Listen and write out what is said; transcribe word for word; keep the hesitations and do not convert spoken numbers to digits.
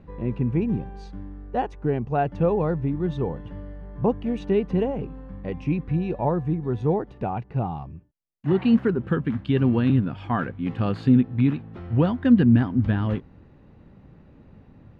and convenience. That's Grand Plateau R V Resort. Book your stay today at G P R V resort dot com. Looking for the perfect getaway in the heart of Utah's scenic beauty? Welcome to Mountain Valley